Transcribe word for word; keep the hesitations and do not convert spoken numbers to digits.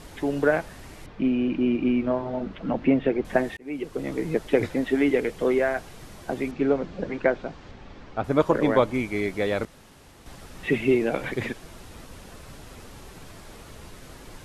chumbra y, y, y no, no piensa que está en Sevilla, coño, que, hostia, que estoy en Sevilla, que estoy a, a cien kilómetros de mi casa. Hace mejor Pero tiempo bueno. aquí que, que allá arriba. Sí, sí, la verdad que